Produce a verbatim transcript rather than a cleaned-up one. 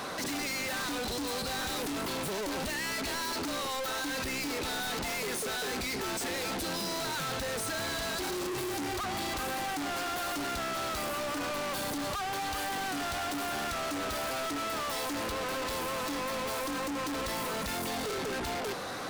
de algodão. Vou pegar cola, lima de sangue sem tua atenção.